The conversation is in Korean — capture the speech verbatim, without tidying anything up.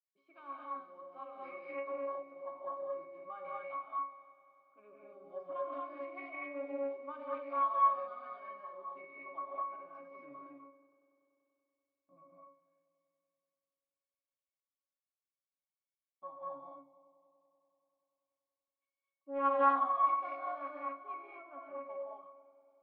시간 뭐 따로 낼 필요도 없을 것 같거든. 주말이니까. 그리고 뭐 사람들이 해도 주말이니까 웬만하면은 다 올 수 있을 것 같아. 다른 친구들은. 응, 응. 어, 어, 어. 일단은 티비 하면 될 것 같아.